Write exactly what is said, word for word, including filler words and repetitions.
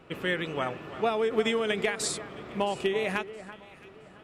Faring well. Well, with the oil and gas market, it had